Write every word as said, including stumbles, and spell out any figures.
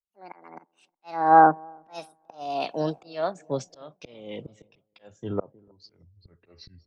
Pero, pues, eh, un tío justo que dice que casi lo abducen, o sea, casi